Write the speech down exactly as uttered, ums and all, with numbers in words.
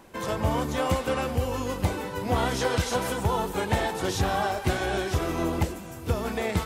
Mendiant de l'amour, moi je chante sous vos fenêtres chaque jour. Donnez